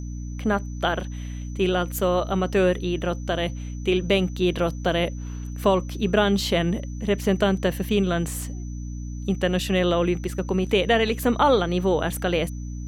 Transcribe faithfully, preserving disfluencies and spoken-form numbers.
knattar till alltså amatöridrottare, till bänkidrottare, folk i branschen, representanter för Finlands internationella olympiska kommitté. Där är liksom alla nivåer ska läsa.